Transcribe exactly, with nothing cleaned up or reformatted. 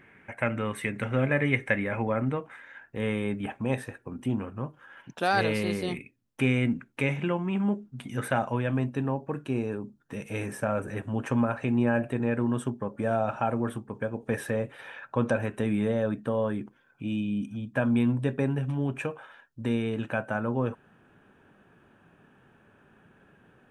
gastando doscientos dólares y estaría jugando eh, diez meses continuos, ¿no? Claro, sí, sí. Eh, que, que es lo mismo, que- o sea, obviamente no porque te- esa- es mucho más genial tener uno su propia hardware, su propia P C con tarjeta de video y todo, y, y, y también dependes mucho del catálogo de